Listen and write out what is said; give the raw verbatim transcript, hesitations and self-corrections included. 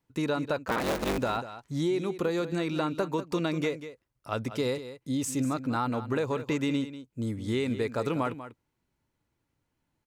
ತೀರಂತ ಕಾಯೋದ್ರಿಂದ ಏನೂ ಪ್ರಯೋಜನ ಇಲ್ಲ ಅಂತ ಗೊತ್ತು ನಂಗೆ. ಅದ್ಕೆ ಈ ಸಿನ್ಮಾಕ್ ನಾನೊಬ್ಳೇ ಹೊರ್ಟಿದೀನಿ. ನೀವ್ ಏನ್ ಬೇಕಾದ್ರೂ ಮಾಡ್